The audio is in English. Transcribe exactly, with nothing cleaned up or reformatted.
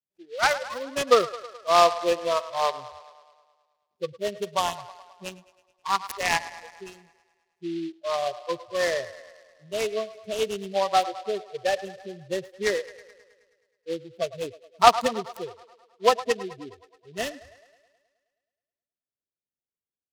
Right? I remember uh, when uh, um, some friends of mine came off that and came to uh, Eau Claire. And they weren't paid anymore by the church, but that didn't change their spirit. They were just like, hey, how can we serve? What can we do? Amen?